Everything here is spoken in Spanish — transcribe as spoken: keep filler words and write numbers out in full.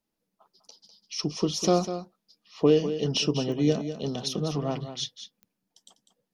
Su fuerza fue en su mayoría en las zonas rurales.